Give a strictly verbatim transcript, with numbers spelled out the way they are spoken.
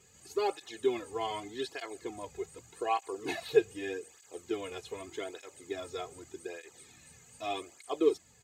It's not that you're doing it wrong, you just haven't come up with the proper method yet of doing it. That's what I'm trying to help you guys out with today. Um, I'll do it